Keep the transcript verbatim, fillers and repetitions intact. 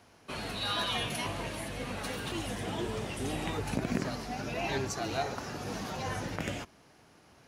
Ensalada.